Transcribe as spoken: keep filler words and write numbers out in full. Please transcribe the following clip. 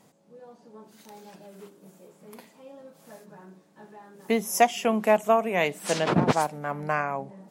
Bydd sesiwn gerddoriaeth yn y dafarn am naw.